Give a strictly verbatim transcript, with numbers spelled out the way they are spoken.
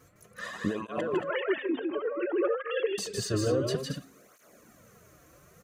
Is this a relative?